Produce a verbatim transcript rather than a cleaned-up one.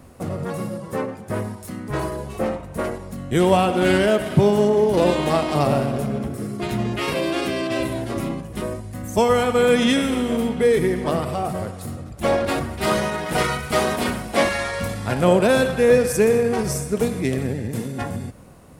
You are the apple of my eye. Forever you be my heart. I know that this is the beginning